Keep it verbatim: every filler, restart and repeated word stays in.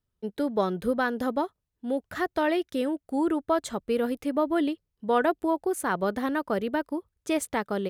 କିନ୍ତୁ ବନ୍ଧୁବାନ୍ଧବ, ମୁଖା ତଳେ କେଉଁ କୁରୂପ ଛପି ରହିଥିବ ବୋଲି, ବଡ଼ପୁଅକୁ ସାବଧାନ କରିବାକୁ ଚେଷ୍ଟା କଲେ ।